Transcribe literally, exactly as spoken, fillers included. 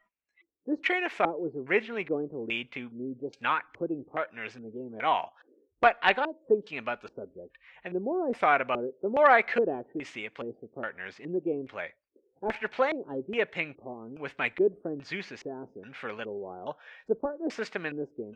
This train of thought was originally going to lead to me just not putting partners in the game at all. But I got thinking about the subject, and the more I thought about it, the more I could actually see a place for partners in the gameplay. After playing Idea Ping Pong with my good friend Zeus Assassin for a little while, the partner system in this game